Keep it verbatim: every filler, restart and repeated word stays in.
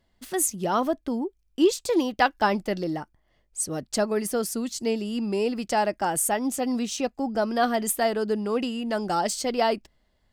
Office ಯಾವತ್ತೂ ಇಷ್ಟ್ ನೀಟಾಗ್ ಕಾಣ್ತಿರ್ಲಿಲ್ಲ. ಸ್ವಚ್ಛಗೊಳಿಸೋ ಸೂಚ್ನೆಲಿ ಮೇಲ್ವಿಚಾರಕ ಸಣ್ ಸಣ್ ವಿಷ್ಯಕ್ಕೂ ಗಮನ ಹರಿಸ್ತಾ ಇರೋದನ್ ನೋಡಿ ನಂಗ್ ಆಶ್ಚರ್ಯ ಆಯ್ತು.